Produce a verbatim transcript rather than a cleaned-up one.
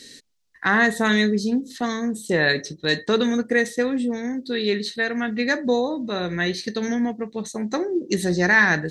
Ah, são amigos de infância. Tipo, é- todo mundo cresceu junto e eles tiveram uma briga boba, mas que tomou uma proporção tão exagerada,